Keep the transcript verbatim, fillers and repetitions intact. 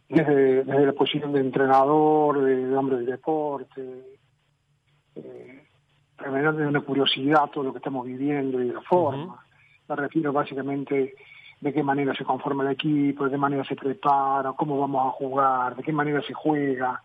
desde, desde la posición de entrenador, de, de hombre del deporte, eh, realmente de una curiosidad todo lo que estamos viviendo y de la forma. Uh-huh. Me refiero básicamente de qué manera se conforma el equipo, de qué manera se prepara, cómo vamos a jugar, de qué manera se juega,